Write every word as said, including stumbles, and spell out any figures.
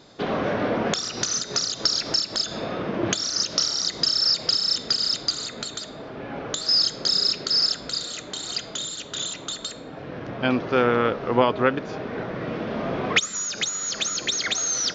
And uh, about rabbit?